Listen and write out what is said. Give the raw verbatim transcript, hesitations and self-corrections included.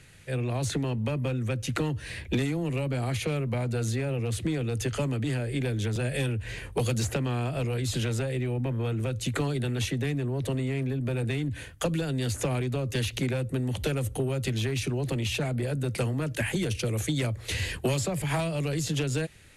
العاصمة بابا الفاتيكان ليون الرابع عشر بعد الزيارة الرسمية التي قام بها إلى الجزائر. وقد استمع الرئيس الجزائري وبابا الفاتيكان إلى النشيدين الوطنيين للبلدين قبل أن يستعرضا تشكيلات من مختلف قوات الجيش الوطني الشعبي أدت لهما التحية الشرفية. وصافح الرئيس الجزائري